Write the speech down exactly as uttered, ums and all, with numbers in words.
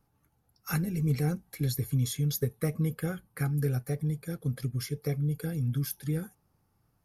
Han eliminat les definicions de tècnica, camp de la tècnica, contribució tècnica, indústria.